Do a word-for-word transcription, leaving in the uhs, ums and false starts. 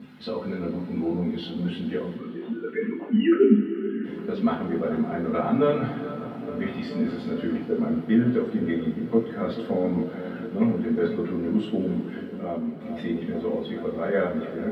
Ist auch in einer guten Wohnung ist, müssen die auch renovieren. Das machen wir bei dem einen oder anderen. Am wichtigsten ist es natürlich bei meinem Bild auf den gängigen Podcast-Formen, ne, und dem Best Local Newsroom. Ähm, ich sehe nicht mehr so aus wie vor drei Jahren. Ich bin